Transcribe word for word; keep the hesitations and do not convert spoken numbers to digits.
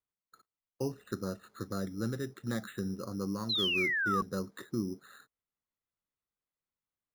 Most of us provide limited connections on the longer route via Belcoo.